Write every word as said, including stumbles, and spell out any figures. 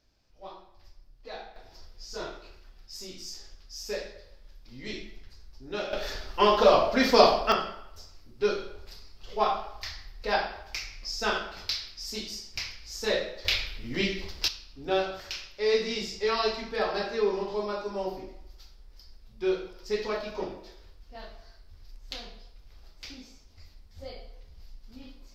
trois, quatre, cinq, six, sept, huit, neuf. Encore, plus fort. un, deux, trois, quatre, cinq, six, sept, huit, neuf et dix. Et on récupère. Mathéo, montre-moi comment on fait. deux, c'est toi qui comptes. quatre, cinq, six, sept, huit,